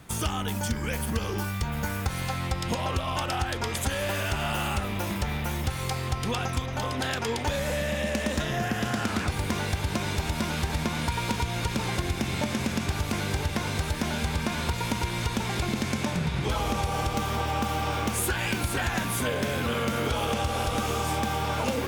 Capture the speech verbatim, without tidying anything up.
starting to explode. Oh Lord, I was there. I could never win. Whoa, saints and sinners.